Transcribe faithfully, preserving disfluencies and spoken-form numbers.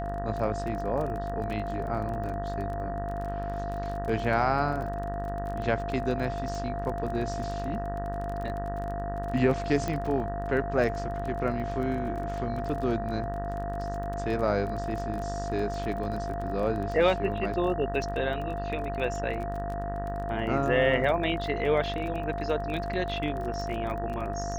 lançava seis horas, ou meio-dia, ah, não lembro, sei, não lembro. Eu já, já fiquei dando F cinco pra poder assistir. É. E eu fiquei assim, pô, perplexo, porque pra mim foi, foi muito doido, né? Sei lá, eu não sei se você chegou nesse episódio. Eu assisti mas... tudo, eu tô esperando o filme que vai sair. Mas ah. é, realmente, eu achei uns episódios muito criativos, assim, algumas